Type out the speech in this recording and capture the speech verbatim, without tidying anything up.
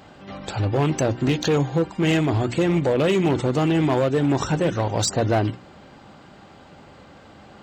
طالبان تطبیق حکم محاکم بالای معتادان مواد مخدر را آغاز کردند.